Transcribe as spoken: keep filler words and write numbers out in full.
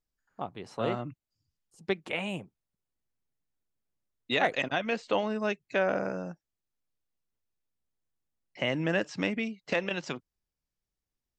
Obviously. Um, it's a big game. Yeah, right. And I missed only like uh, ten minutes, maybe? ten minutes of